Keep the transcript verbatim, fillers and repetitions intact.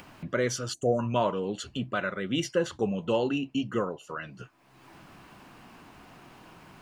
Empresas Storm Models y para revistas como Dolly y Girlfriend.